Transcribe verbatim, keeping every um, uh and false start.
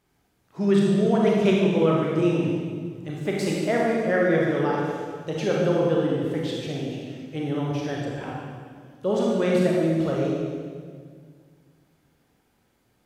who is more than capable of redeeming and fixing every area of your life that you have no ability to fix or change in your own strength and power. Those are the ways that we play